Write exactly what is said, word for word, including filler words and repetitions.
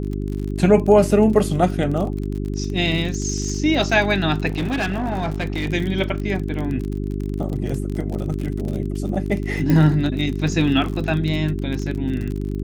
Solo puedo hacer un personaje, ¿no? Eh, sí, o sea, bueno, hasta que muera, ¿no? Hasta que termine la partida, pero... No, ok, hasta que muera no quiero que muera mi personaje. No, no, puede ser un orco también, puede ser un...